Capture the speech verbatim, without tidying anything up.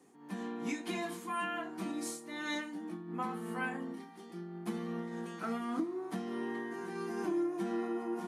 You can finally stand, my friend. Oh.